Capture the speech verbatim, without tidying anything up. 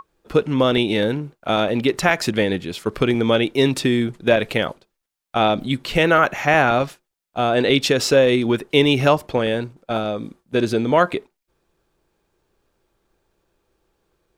putting money in uh, and get tax advantages for putting the money into that account. Um, you cannot have uh, an H S A with any health plan um, that is in the market.